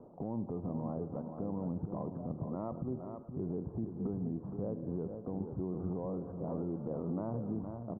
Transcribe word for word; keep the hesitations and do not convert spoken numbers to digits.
Contas anuais da Câmara Municipal de Campinápolis, exercício dois mil e sete, gestão do senhor Jorge Carlos Bernardes.